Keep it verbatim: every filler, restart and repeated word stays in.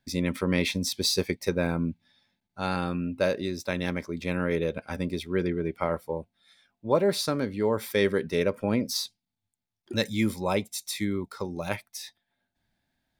using information specific to them um, that is dynamically generated, I think is really, really powerful. What are some of your favorite data points that you've liked to collect